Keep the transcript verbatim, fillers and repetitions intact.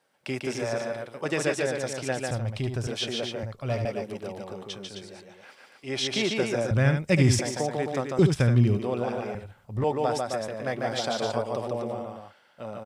kétezer, vagy ezerkilencszázkilencven meg kétezres éveknek a legnagyobb videókölcsönzője. És kétezerben egészen konkrétan ötven millió dollárért a Blockbuster megvásárolhatta volna